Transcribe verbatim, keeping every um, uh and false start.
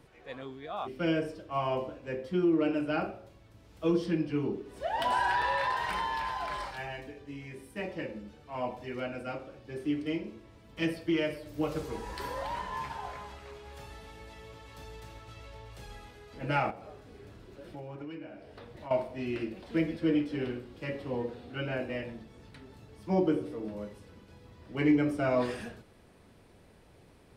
Then who we are. First of the two runners-up, Ocean Jewel. And the second of the runners-up this evening, S B S Waterproof. And now, for the winner of the twenty twenty-two Cape Talk Lunar Land Small Business Awards, winning themselves